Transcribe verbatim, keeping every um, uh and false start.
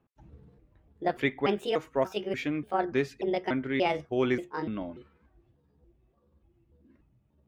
The frequency of prosecution for this in the country as whole is unknown.